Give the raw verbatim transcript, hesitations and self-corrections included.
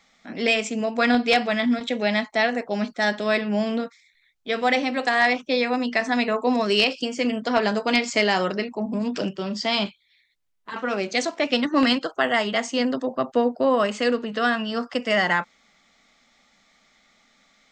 Le decimos buenos días, buenas noches, buenas tardes, cómo está todo el mundo. Yo, por ejemplo, cada vez que llego a mi casa me quedo como diez, quince minutos hablando con el celador del conjunto, entonces aprovecha esos pequeños momentos para ir haciendo poco a poco ese grupito de amigos que te dará.